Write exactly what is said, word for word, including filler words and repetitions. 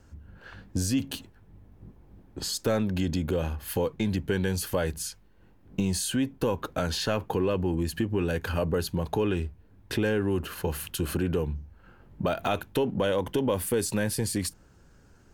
Zik stand gidigba for independence fights. In sweet talk and sharp collabo with people like Herbert Macaulay, clear road for to freedom. By October, by October first, nineteen sixty,